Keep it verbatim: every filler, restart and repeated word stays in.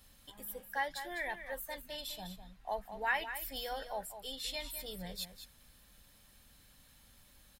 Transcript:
It is a cultural representation of white fear of Asian females.